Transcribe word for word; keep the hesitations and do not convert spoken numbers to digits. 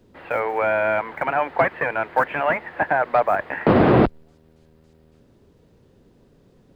So uh, I'm coming home quite soon, unfortunately. Bye-bye.